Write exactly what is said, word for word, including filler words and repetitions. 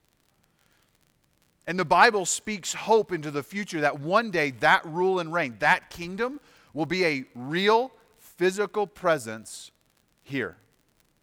And the Bible speaks hope into the future that one day that rule and reign, that kingdom, will be a real physical presence here.